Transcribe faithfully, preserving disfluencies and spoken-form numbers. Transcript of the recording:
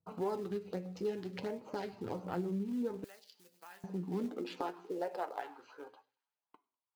wurden reflektierende Kennzeichen aus Aluminiumblech mit weißem Grund und schwarzen Lettern eingeführt.